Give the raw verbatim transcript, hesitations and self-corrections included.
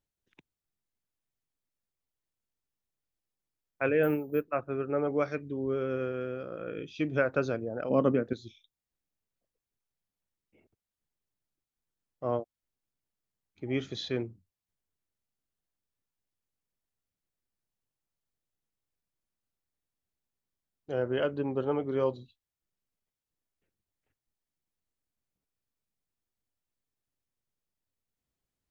حاليا بيطلع في برنامج واحد وشبه اعتزل يعني او قرب يعتزل. اه، كبير في السن. آه، بيقدم برنامج رياضي.